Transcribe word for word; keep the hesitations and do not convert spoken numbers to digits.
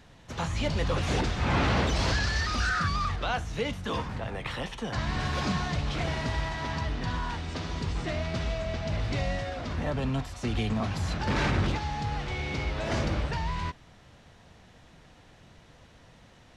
Was passiert mit uns? Was willst du? Deine Kräfte? Er benutzt sie gegen uns.